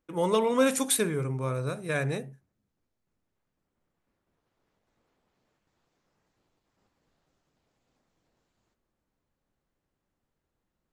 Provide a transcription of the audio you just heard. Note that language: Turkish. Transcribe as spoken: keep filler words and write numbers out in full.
Onlar olmayı da çok seviyorum bu arada. Yani